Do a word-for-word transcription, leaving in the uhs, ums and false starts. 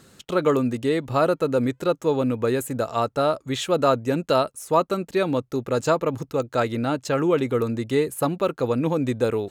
ರಾಷ್ಟ್ರಗಳೊಂದಿಗೆ ಭಾರತದ ಮಿತ್ರತ್ವವನ್ನು ಬಯಸಿದ ಆತ ವಿಶ್ವದಾದ್ಯಂತ ಸ್ವಾತಂತ್ರ್ಯ ಮತ್ತು ಪ್ರಜಾಪ್ರಭುತ್ವಕ್ಕಾಗಿನ ಚಳುವಳಿಗಳೊಂದಿಗೆ ಸಂಪರ್ಕವನ್ನು ಹೊಂದಿದ್ದರು.